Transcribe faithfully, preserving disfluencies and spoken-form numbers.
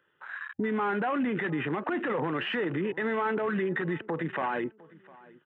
mi manda un link e dice: ma questo lo conoscevi? E mi manda un link di Spotify.